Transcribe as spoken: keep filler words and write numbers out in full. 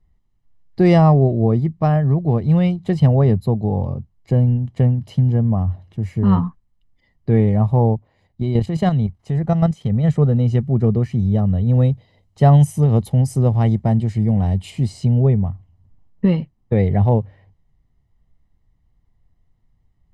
对呀，我我一般如果因为之前我也做过针针清针嘛，就是啊，对，然后也也是像你其实刚刚前面说的那些步骤都是一样的，因为姜丝和葱丝的话，一般就是用来去腥味嘛。对。对，然后